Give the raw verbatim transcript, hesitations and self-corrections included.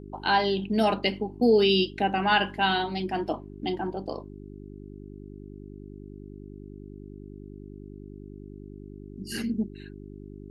al norte, Jujuy, Catamarca, me encantó, me encantó todo.